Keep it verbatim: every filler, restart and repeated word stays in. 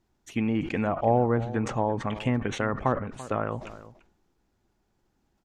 It's unique in that all residence halls on campus are apartment style.